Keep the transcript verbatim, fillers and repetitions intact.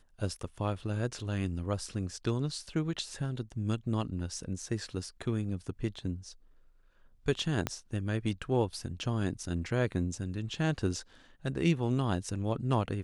As the five lads lay in the rustling stillness through which sounded the monotonous and ceaseless cooing of the pigeons. Perchance there may be dwarfs and giants and dragons and enchanters and evil knights and what not even